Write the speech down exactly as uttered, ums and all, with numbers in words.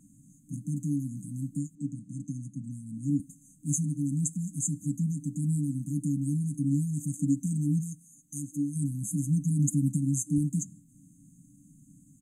Por parte de Guadalupe y por parte de la Comunidad de Madrid. Eso es lo que demuestra ese objetivo que tiene el decreto de Madrid, la Comunidad, de facilitar la vida al ciudadano. Nosotros no queremos tramitar los estudiantes